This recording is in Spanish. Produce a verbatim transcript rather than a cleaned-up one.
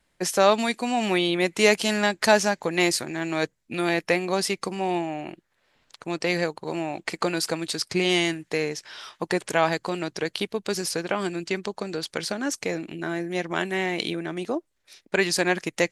He estado muy como muy metida aquí en la casa con eso, ¿no? No, he- no he- tengo así como, como te dije, como que conozca muchos clientes o que trabaje con otro equipo, pues estoy trabajando un tiempo con dos personas, que una es mi hermana y un amigo, pero ellos son arquitectos.